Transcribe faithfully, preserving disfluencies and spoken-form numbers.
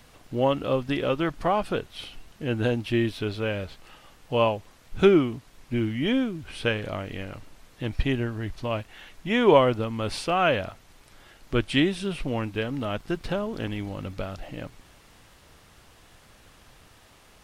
one of the other prophets. And then Jesus asked, well, who do you say I am? And Peter replied, you are the Messiah. But Jesus warned them not to tell anyone about him.